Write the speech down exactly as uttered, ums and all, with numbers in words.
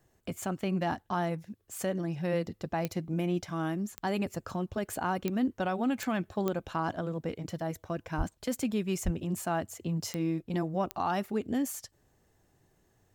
It's something that I've certainly heard debated many times. I think it's a complex argument, but I want to try and pull it apart a little bit in today's podcast, just to give you some insights into, you know, what I've witnessed.